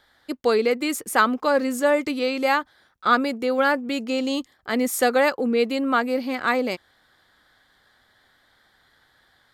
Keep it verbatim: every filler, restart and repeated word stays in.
पयले दीस सामको रिजल्ट येयल्या आमी देवळांत बी गेलीं आनी सगळे उमेदीन मागीर हें आयलें